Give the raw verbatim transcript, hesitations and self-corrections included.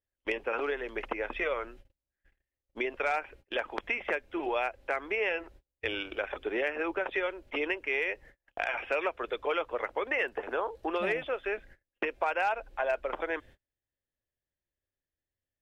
mientras dure la investigación, mientras la justicia actúa, también el, las autoridades de educación tienen que hacer los protocolos correspondientes, ¿no? Uno sí. de ellos es separar a la persona